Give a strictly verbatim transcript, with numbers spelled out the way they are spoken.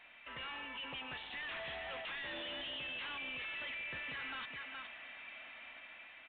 Don't give me my shine, so fine, leave me alone. This place is not my, not my.